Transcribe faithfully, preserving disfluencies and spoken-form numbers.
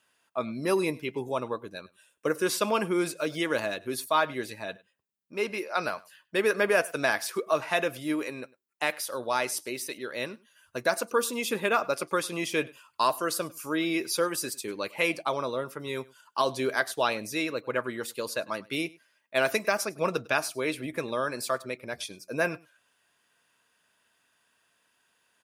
a million people who want to work with him. But if there's someone who's a year ahead, who's five years ahead, maybe, I don't know, maybe maybe that's the max, who, ahead of you in X or Y space that you're in, like that's a person you should hit up. That's a person you should offer some free services to. Like, hey, I want to learn from you. I'll do X, Y, and Z, like whatever your skill set might be. And I think that's like one of the best ways where you can learn and start to make connections. And then